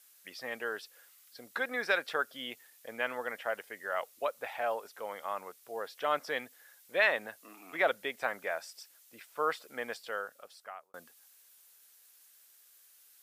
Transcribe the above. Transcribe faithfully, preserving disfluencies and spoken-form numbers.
Bernie Sanders, some good news out of Turkey, and then we're going to try to figure out what the hell is going on with Boris Johnson. Then mm-hmm. we got a big-time guest, the First Minister of Scotland.